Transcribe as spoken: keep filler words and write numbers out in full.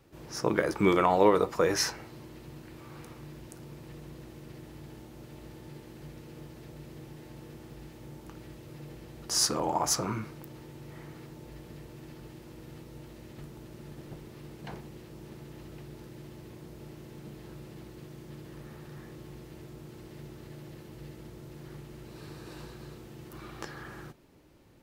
This little guy's moving all over the place. It's so awesome.